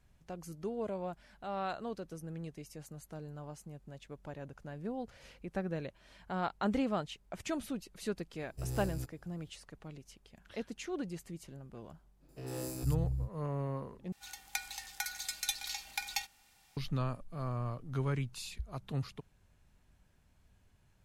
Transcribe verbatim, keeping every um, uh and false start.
Так здорово. А, ну, вот это знаменитое, естественно, Сталин на вас нет, иначе бы порядок навел и так далее. А, Андрей Иванович, в чем суть все-таки сталинской экономической политики? Это чудо действительно было? Ну, э, нужно э, говорить о том, что